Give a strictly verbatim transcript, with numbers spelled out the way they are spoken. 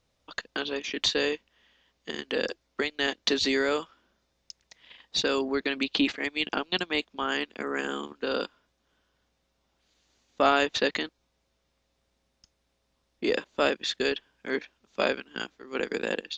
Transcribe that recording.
as I should say, and uh, bring that to zero. So we're going to be keyframing. I'm going to make mine around uh, five seconds. Yeah, five is good, or five and a half, or whatever that is.